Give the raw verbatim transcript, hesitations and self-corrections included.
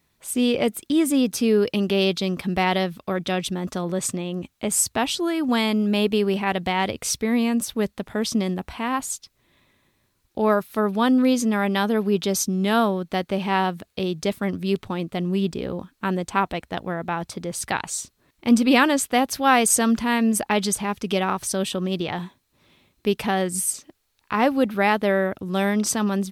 See, it's easy to engage in combative or judgmental listening, especially when maybe we had a bad experience with the person in the past, or for one reason or another, we just know that they have a different viewpoint than we do on the topic that we're about to discuss. And to be honest, that's why sometimes I just have to get off social media, because I would rather learn someone's